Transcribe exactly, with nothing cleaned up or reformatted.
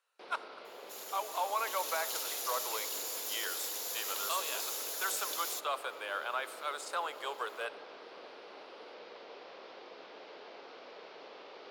I, I want to go back to the struggling years, Stephen. There's, oh, yeah. There's, there's some good stuff in there, and I, I was telling Gilbert that